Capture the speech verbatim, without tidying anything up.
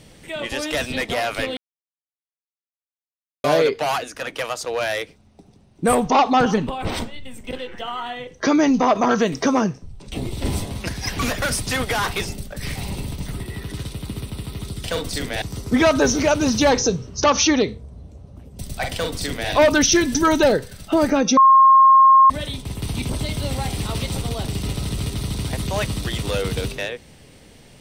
You're just getting together. Oh, the bot is gonna give us away. No, Bot Marvin! Marvin is gonna die. Come in, Bot Marvin, come on! There's two guys! Killed two men. We got this, we got this, Jackson! Stop shooting! I killed two men. Oh, they're shooting through there! Oh my god, Jackson! Ready? You stay to the right, I'll get to the left. I have to like reload, okay?